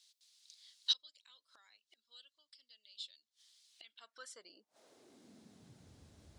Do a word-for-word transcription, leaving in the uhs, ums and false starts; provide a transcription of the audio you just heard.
Public outcry and political condemnation and publicity